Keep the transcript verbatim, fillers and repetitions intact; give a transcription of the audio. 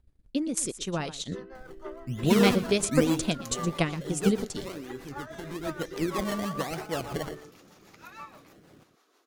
In this situation, he made a desperate attempt to regain his liberty.